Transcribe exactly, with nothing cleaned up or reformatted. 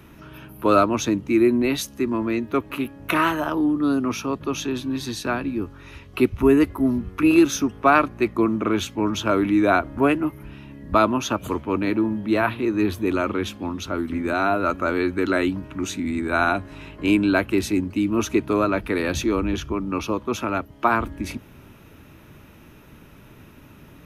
podamos sentir en este momento que cada uno de nosotros es necesario, que puede cumplir su parte con responsabilidad. Bueno, vamos a proponer un viaje desde la responsabilidad a través de la inclusividad en la que sentimos que toda la creación es con nosotros a la participación.